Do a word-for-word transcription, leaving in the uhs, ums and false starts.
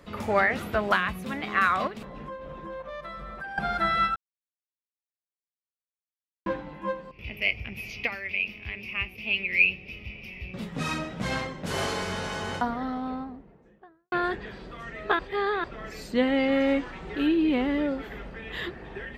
Of course, the last one out. That's it. I'm starving. I'm past hangry. Oh, say yeah.